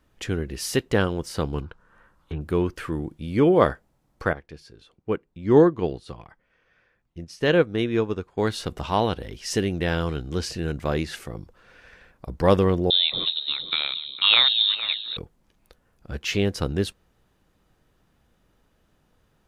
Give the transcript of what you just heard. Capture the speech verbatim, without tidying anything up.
opportunity to sit down with someone and go through your practices, what your goals are. Instead of maybe over the course of the holiday, sitting down and listening to advice from a brother-in-law, a chance on this